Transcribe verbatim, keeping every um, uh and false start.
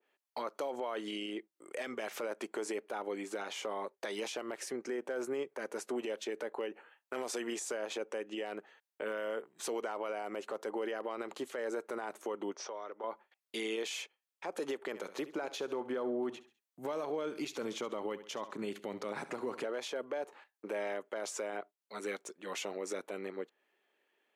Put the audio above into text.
a tavalyi emberfeletti középtávolizása teljesen megszűnt létezni, tehát ezt úgy értsétek, hogy nem az, hogy visszaesett egy ilyen ö, szódával elmegy kategóriában, hanem kifejezetten átfordult szarba, és hát egyébként a triplát se dobja úgy, valahol isteni csoda, hogy csak négy ponttal átlagol kevesebbet, de persze azért gyorsan hozzátenném, hogy